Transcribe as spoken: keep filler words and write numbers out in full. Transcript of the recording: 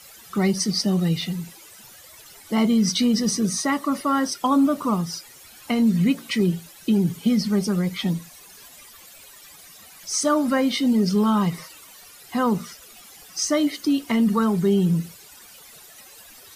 grace of salvation. That is Jesus' sacrifice on the cross and victory in his resurrection. Salvation is life, health, safety and well-being.